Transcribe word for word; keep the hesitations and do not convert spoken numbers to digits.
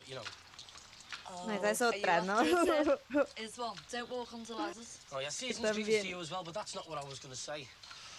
you know. Oh, no, esa es otra, ¿no? Is one. Don't walk onto ladders. Oh yeah, season's greetings to you as well, but that's not what I was going to say.